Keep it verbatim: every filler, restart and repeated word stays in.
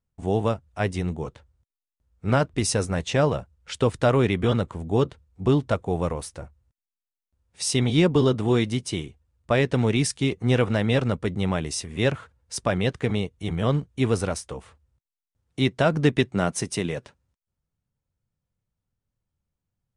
Вова – один год. Надпись означала, что второй ребенок в год был такого роста. В семье было двое детей, поэтому риски неравномерно поднимались вверх с пометками имен и возрастов. И так до пятнадцати лет.